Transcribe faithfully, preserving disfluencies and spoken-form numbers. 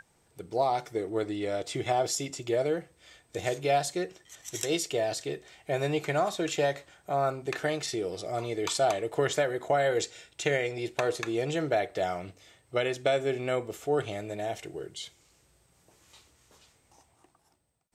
the block that where the uh, two halves seat together, the head gasket, the base gasket, and then you can also check on the crank seals on either side. Of course, that requires tearing these parts of the engine back down, but it's better to know beforehand than afterwards.